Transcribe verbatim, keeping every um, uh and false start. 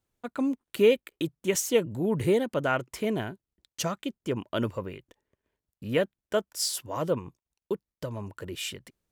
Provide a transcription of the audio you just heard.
अस्माकं केक् इत्यस्य गूढेन पदार्थेन चाकित्यम् अनुभवेत्, यत् तत् स्वादम् उत्तमं करिष्यति।